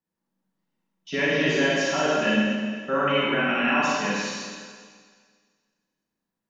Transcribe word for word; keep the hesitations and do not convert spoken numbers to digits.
Jedrzejew's ex-husband, Bernie Ramanauskas.